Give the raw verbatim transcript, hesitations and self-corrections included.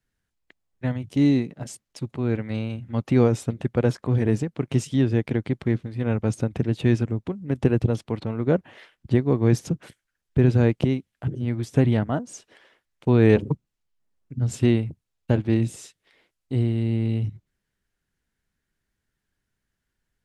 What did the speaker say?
Para mí que as- su poder me motivó bastante para escoger ese, porque sí, o sea, creo que puede funcionar bastante el hecho de solo pum, me teletransporto a un lugar, llego, hago esto, pero sabe que a mí me gustaría más poder, no sé, tal vez, eh,